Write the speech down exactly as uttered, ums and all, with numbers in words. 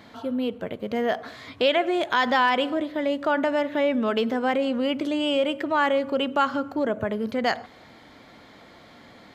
ஏற்படுகிறது. எனவே அந்த அறிகுறிகளை கொண்டவர்கள் முடிந்தவரை வீட்டிலேயே இருக்குமாறு குறிப்பாக கூறப்படுகின்றனர்.